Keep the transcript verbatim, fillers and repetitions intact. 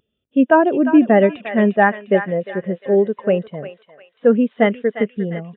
He thought it would be better to transact business with his old acquaintance, so he sent for Peppino.